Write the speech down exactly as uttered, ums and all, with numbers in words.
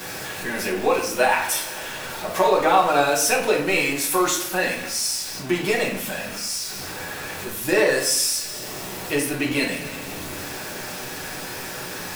You're going to say, what is that? A prolegomena simply means first things, beginning things. This is the beginning.